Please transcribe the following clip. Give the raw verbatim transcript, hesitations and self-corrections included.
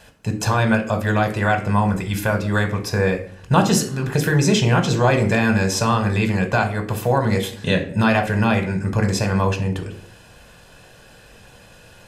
the time of your life that you're at at the moment that you felt you were able to, not just, because for a musician, you're not just writing down a song and leaving it at that, you're performing it yeah. night after night and, and putting the same emotion into it.